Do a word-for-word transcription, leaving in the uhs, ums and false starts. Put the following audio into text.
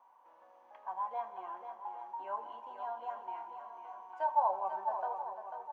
把它晾凉，油一定要晾凉，这会儿我们的豆腐